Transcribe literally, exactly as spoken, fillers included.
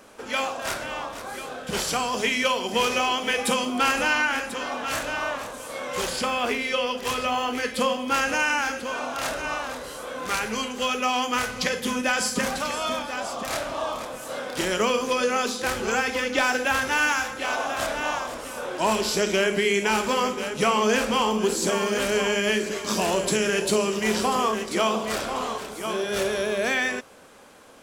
یا تو شاهی و غلام تو منم، تو شاهی و غلام تو منم، من اون غلامم که تو دست تو گرو گذاشتم رگ گردنم، عاشق بینوام یا امام حسین، خاطر تو میخوام یا